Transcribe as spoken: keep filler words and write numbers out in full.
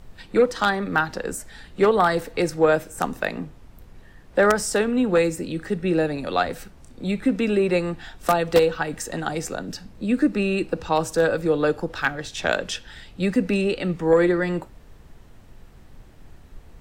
Your time matters. Your life is worth something. There are so many ways that you could be living your life. You could be leading five-day hikes in Iceland. You could be the pastor of your local parish church. You could be embroidering